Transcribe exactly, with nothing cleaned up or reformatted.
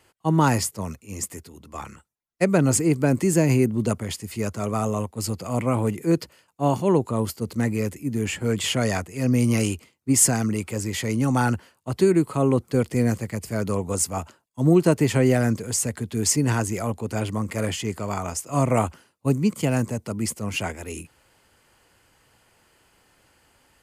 a Milestone Institute-ban. Ebben az évben tizenhét budapesti fiatal vállalkozott arra, hogy öt a holokausztot megélt idős hölgy saját élményei, visszaemlékezései nyomán a tőlük hallott történeteket feldolgozva a múltat és a jelent összekötő színházi alkotásban keressék a választ arra, hogy mit jelentett a biztonság rég.